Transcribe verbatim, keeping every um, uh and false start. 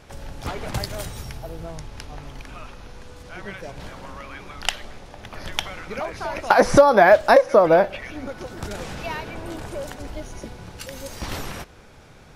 I got, I got, I don't know. Um, you, can you don't talk about I saw that. I saw that.